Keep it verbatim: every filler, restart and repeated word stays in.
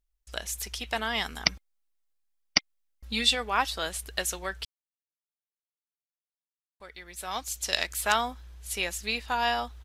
list to keep an eye on them. Use your watch list as a work. Import your results to Excel, C S V file,